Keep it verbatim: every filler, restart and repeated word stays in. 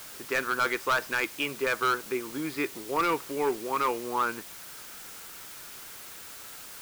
the Denver Nuggets last night in Denver. They lose it one oh four one oh one.